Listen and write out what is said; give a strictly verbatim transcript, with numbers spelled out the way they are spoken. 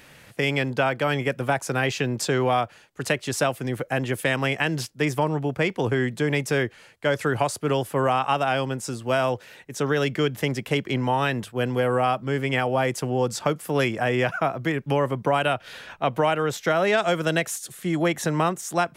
thing and uh, going to get the vaccination to uh, protect yourself and, the, and your family and these vulnerable people who do need to go through hospital for uh, other ailments as well. It's a really good thing to keep in mind when we're uh, moving our way towards hopefully a, uh, a bit more of a brighter, a brighter Australia over the next few weeks and months. Lap